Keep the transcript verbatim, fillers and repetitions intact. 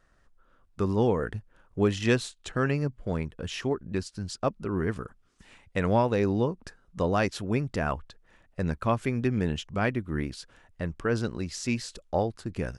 The Lord was just turning a point a short distance up the river, and while they looked, the lights winked out, and the coughing diminished by degrees, and presently ceased altogether.